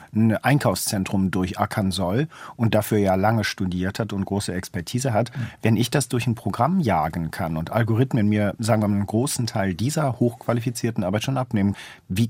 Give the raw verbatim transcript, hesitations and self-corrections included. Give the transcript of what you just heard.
ein Einkaufszentrum durchackern soll und dafür ja lange studiert hat und große Expertise hat, mhm. wenn ich das durch ein Programm jagen kann und Algorithmen mir, sagen wir mal, einen großen Teil dieser hochqualifizierten Arbeit schon abnehmen, wie